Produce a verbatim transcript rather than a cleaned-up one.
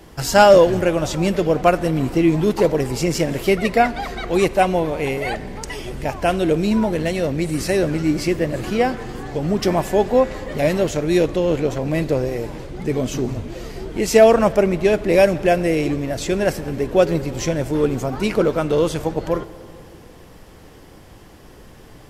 Pasado un reconocimiento por parte del Ministerio de Industria por eficiencia energética, hoy estamos eh, gastando lo mismo que en el año dos mil dieciséis dos mil diecisiete de energía, con mucho más foco y habiendo absorbido todos los aumentos de, de consumo. Y ese ahorro nos permitió desplegar un plan de iluminación de las setenta y cuatro instituciones de fútbol infantil, colocando doce focos por